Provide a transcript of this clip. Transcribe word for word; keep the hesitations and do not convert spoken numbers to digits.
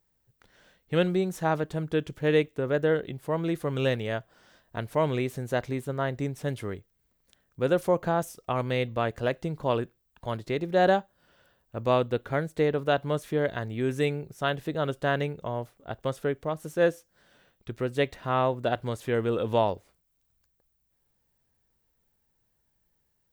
Human beings have attempted to predict the weather informally for millennia, and formally since at least the nineteenth century. Weather forecasts are made by collecting quantitative data about the current state of the atmosphere and using scientific understanding of atmospheric processes to project how the atmosphere will evolve.